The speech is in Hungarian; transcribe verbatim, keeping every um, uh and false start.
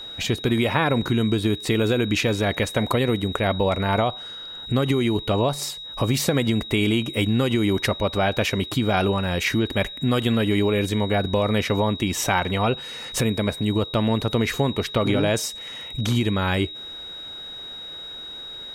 És ez pedig ugye három különböző cél, az előbb is ezzel kezdtem, kanyarodjunk rá Barnára. Nagyon jó tavasz, ha visszamegyünk télig, egy nagyon jó csapatváltás, ami kiválóan elsült, mert nagyon-nagyon jól érzi magát Barna, és a Vanti szárnyal. Szerintem ezt nyugodtan mondhatom, és fontos tagja mm. lesz Girmay